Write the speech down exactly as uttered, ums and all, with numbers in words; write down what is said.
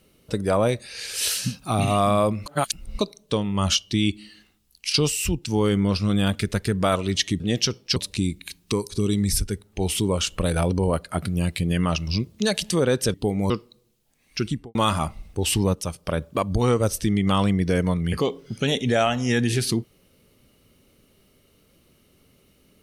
tak ďalej. A ako to máš ty? Čo sú tvoje možno nejaké také barličky, niečo čotky, kto, ktorými sa tak posúvaš vpred, alebo ak, ak nejaké nemáš, možno nejaký tvoj recept pomôže, čo ti pomáha posúvať sa vpred a bojovať s tými malými démonmi? Jako úplně ideální je, když je soup